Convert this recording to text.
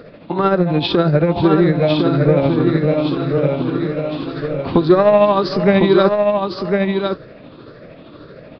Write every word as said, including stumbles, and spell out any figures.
مرد شهر پیغمبر کجاست غیرت غیرت